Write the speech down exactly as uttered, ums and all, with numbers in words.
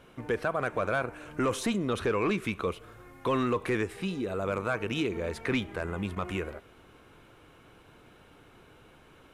Empezaban a cuadrar los signos jeroglíficos con lo que decía la verdad griega escrita en la misma piedra.